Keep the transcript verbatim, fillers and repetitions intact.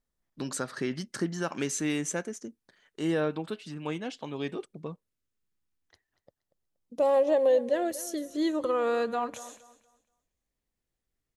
Donc ça ferait vite très bizarre, mais c'est c'est à tester. Et euh, donc toi, tu disais Moyen-Âge, t'en aurais d'autres ou pas? Ben, j'aimerais bien aussi vivre euh, dans le